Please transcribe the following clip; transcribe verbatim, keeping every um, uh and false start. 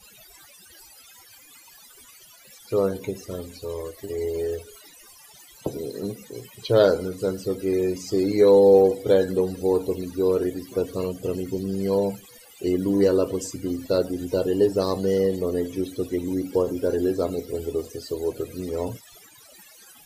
Cioè, in che senso? Che, cioè, nel senso che se io prendo un voto migliore rispetto a un altro amico mio e lui ha la possibilità di ridare l'esame, non è giusto che lui può ridare l'esame e prendere lo stesso voto del mio?